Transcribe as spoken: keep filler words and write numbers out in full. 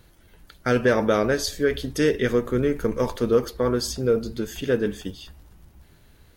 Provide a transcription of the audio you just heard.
Albert Barnes fut acquitté et reconnu comme orthodoxe par le synode de Philadelphie.